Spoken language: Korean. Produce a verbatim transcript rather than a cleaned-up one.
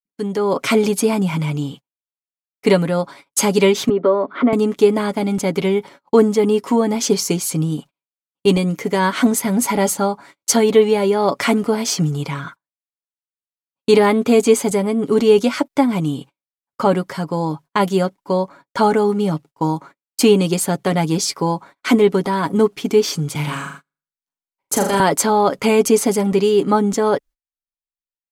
분도 갈리지 아니하나니 그러므로 자기를 힘입어 하나님께 나아가는 자들을 온전히 구원하실 수 있으니 이는 그가 항상 살아서 저희를 위하여 간구하심이니라. 이러한 대제사장은 우리에게 합당하니 거룩하고 악이 없고 더러움이 없고 주인에게서 떠나 계시고 하늘보다 높이 되신 자라. 저가 저 대제사장들이 먼저